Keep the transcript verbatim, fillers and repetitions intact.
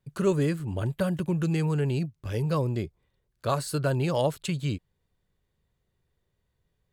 Microwave మంట అంటుకుంటుందేమోనని భయంగా ఉంది. కాస్త దాన్ని ఆఫ్ చెయ్యి.